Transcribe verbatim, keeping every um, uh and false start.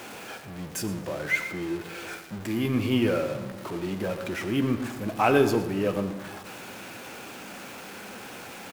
Wie zum Beispiel den hier. Ein Kollege hat geschrieben, wenn alle so wären,